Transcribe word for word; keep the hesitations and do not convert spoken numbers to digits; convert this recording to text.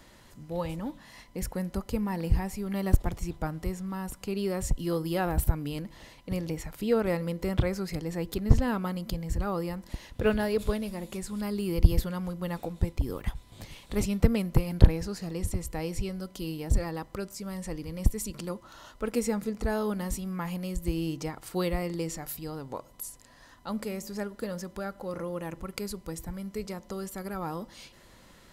Bueno, les cuento que Maleja ha sido una de las participantes más queridas y odiadas también en el desafío. Realmente en redes sociales hay quienes la aman y quienes la odian, pero nadie puede negar que es una líder y es una muy buena competidora. Recientemente en redes sociales se está diciendo que ella será la próxima en salir en este ciclo porque se han filtrado unas imágenes de ella fuera del desafío de bots. Aunque esto es algo que no se pueda corroborar porque supuestamente ya todo está grabado